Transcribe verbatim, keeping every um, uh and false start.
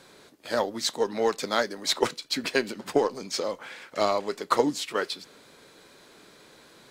hell, we scored more tonight than we scored the two games in Portland. So uh, with the cold stretches.